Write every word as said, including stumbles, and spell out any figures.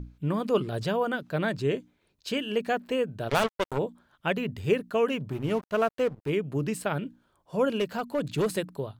ᱱᱚᱶᱟ ᱫᱚ ᱞᱟᱡᱟᱣ ᱟᱱᱟᱜ ᱠᱟᱱᱟ ᱡᱮ ᱪᱮᱫ ᱞᱮᱠᱟᱛᱮ ᱫᱟᱞᱟᱞ ᱠᱚᱫᱚ ᱟᱹᱰᱤ ᱰᱷᱮᱨ ᱠᱟᱹᱣᱰᱤ ᱵᱤᱱᱤᱭᱳᱜ ᱛᱟᱞᱟᱛᱮ ᱵᱮᱼᱵᱩᱫᱤᱥᱟᱱ ᱦᱚᱲ ᱞᱮᱠᱷᱟ ᱠᱚ ᱡᱚᱥ ᱮᱫ ᱠᱚᱣᱟ ᱾